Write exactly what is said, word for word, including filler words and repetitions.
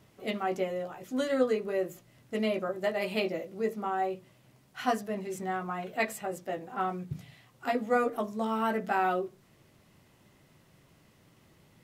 in my daily life, literally with the neighbor that I hated, with my husband, who's now my ex-husband. Um, I wrote a lot about